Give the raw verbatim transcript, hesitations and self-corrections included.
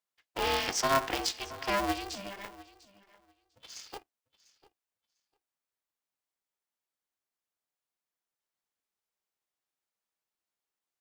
E só não aprende quem não quer hoje em dia, né?